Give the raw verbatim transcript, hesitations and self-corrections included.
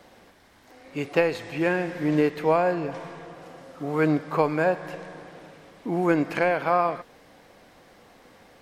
Était-ce bien une étoile ou une comète ou une très rare